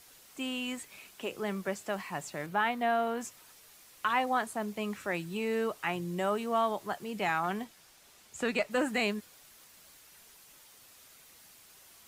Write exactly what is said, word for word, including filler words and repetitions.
Caitlin Bristow has her vinos. I want something for you. I know you all won't let me down. So get those names.